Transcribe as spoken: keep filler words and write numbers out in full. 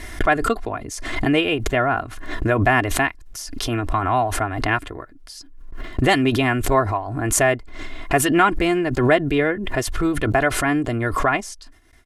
by the cook boys, and they ate thereof, though bad effects came upon all from it afterwards. Then began Thorhall, and said, Has it not been that the Red Beard has proved a better friend than your Christ?